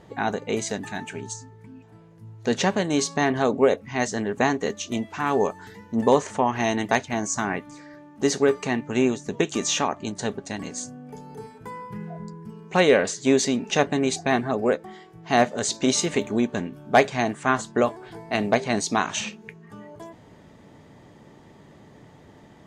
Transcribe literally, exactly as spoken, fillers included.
other Asian countries. The Japanese pen-hold grip has an advantage in power in both forehand and backhand side. This grip can produce the biggest shot in table tennis. Players using Japanese pen-hold grip have a specific weapon, backhand fast block and backhand smash.